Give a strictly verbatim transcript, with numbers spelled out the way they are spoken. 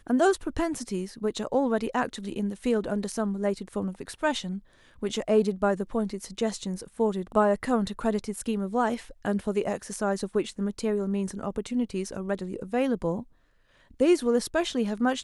and those propensities which are already actively in the field under some related form of expression, which are aided by the pointed suggestions afforded by a current accredited scheme of life, and for the exercise of which the material means and opportunities are readily available, these will especially have much